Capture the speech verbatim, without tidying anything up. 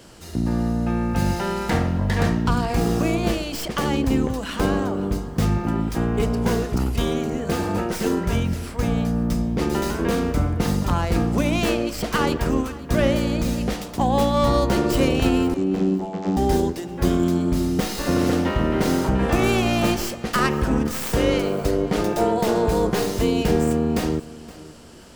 I wish I knew how it would feel to be free. I wish I could break all the chains holding me. Wish I could say all the things